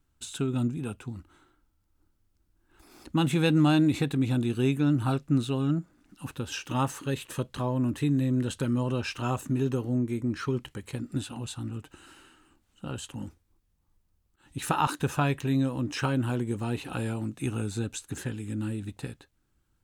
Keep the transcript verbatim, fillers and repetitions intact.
zögernd wieder tun. Manche werden meinen, ich hätte mich an die Regeln halten sollen, auf das Strafrecht vertrauen und hinnehmen, dass der Mörder Strafmilderung gegen Schuldbekenntnis aushandelt. Sei es drum. Ich verachte Feiglinge und scheinheilige Weicheier und ihre selbstgefällige Naivität.